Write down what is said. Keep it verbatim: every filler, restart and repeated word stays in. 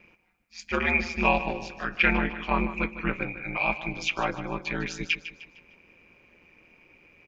Stirling's novels are generally conflict-driven and often describe military situations.